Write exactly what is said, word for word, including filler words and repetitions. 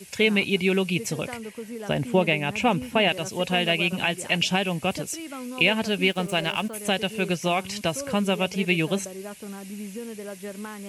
extreme Ideologie zurück. Sein Vorgänger Trump feiert das Urteil dagegen als Entscheidung Gottes. Er hatte während seiner Amtszeit dafür gesorgt, dass konservative Juristen